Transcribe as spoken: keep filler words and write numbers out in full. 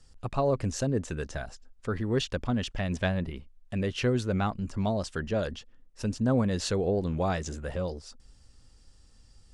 Apollo consented to the test, for he wished to punish Pan's vanity, and they chose the mountain Tmolus for judge, since no one is so old and wise as the hills.